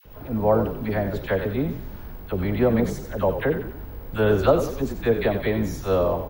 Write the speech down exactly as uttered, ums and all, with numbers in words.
involved behind the strategy. So Video Mix adopted the results which their campaigns uh,